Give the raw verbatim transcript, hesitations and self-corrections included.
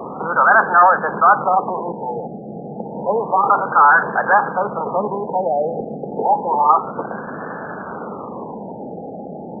you to let us know if this broadcast is received. Please download the card, address station K D K A, Westinghouse,